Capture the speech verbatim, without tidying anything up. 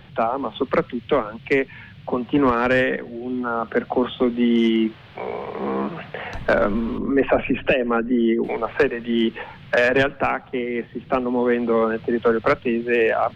ma soprattutto anche continuare un percorso di um, um, messa a sistema di una serie di eh, realtà che si stanno muovendo nel territorio pratese a